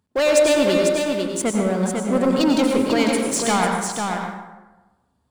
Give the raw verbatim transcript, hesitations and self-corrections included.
"Where's Davy?" said Marilla, with an indifferent glance at the star.